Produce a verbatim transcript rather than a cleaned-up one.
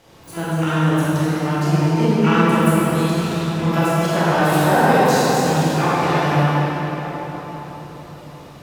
Dann sind andere zum Thema Themen im Einsatzgebiet und was mich dabei freut, das möchte ich auch gerne